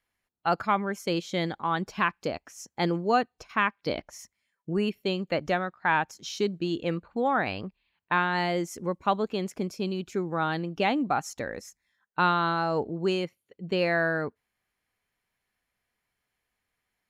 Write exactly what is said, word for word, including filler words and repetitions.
a conversation on tactics and what tactics we think that Democrats should be employing as Republicans continue to run gangbusters uh, with their